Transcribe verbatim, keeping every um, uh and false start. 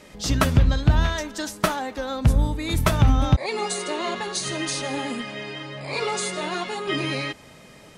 She living a life just like a movie star. Ain't no stopping sunshine. Ain't no stopping me.